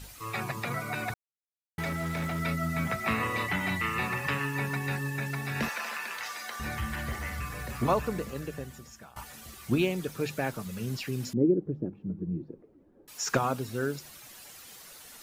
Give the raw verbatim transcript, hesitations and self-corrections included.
Welcome to In Defense of Ska. We aim to push back on the mainstream's negative perception of the music. Ska deserves